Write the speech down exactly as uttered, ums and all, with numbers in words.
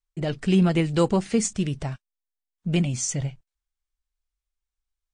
Dal clima del dopo festività. Benessere.